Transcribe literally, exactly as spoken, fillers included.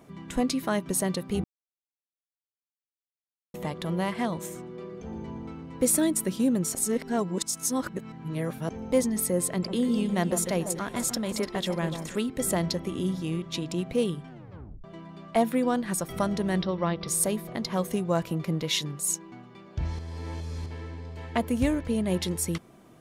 twenty-five percent of people effect on their health. Besides the humans, businesses and E U member states are estimated at around three percent of the E U G D P. Everyone has a fundamental right to safe and healthy working conditions. At the European Agency